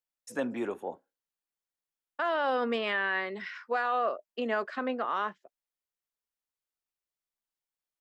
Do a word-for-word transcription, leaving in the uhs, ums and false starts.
them beautiful? Oh man. Well, you know, coming off